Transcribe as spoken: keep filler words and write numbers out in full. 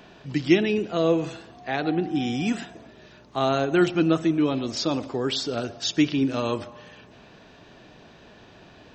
Beginning of Adam and Eve, uh, there's been nothing new under the sun, of course. Uh, speaking of